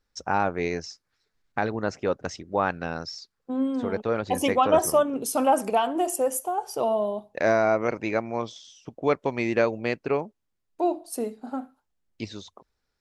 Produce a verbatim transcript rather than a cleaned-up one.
aves, algunas que otras iguanas, sobre Mm, todo en los ¿las insectos. iguanas son, son las grandes estas o...? A ver, digamos, su cuerpo medirá un metro Uh, sí, ajá. y sus